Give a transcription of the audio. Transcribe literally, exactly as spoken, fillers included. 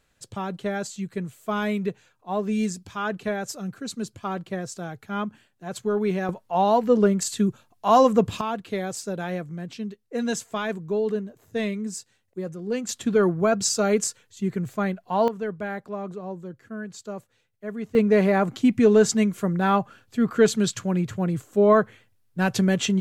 podcasts. You can find all these podcasts on Christmas podcast dot com. That's where we have all the links to all of the podcasts that I have mentioned in this five golden things. We have the links to their websites, so you can find all of their backlogs, all of their current stuff, everything they have. Keep you listening from now through Christmas twenty twenty-four. Not to mention,